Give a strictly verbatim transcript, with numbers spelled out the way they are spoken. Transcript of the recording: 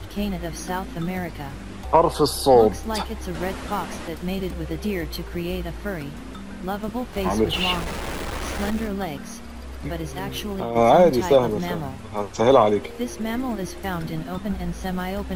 Canid of South America. حرف الصوت. Looks like it's a red fox that mated with a deer to create a furry, lovable face with long, slender legs, but is actually its own type of mammal. This mammal is found in open and semi-open